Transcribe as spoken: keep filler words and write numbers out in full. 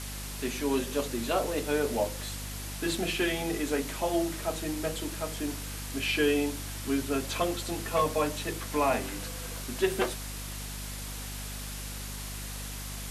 to show us just exactly how it works. This machine is a cold cutting, metal cutting machine with a tungsten carbide tip blade. The difference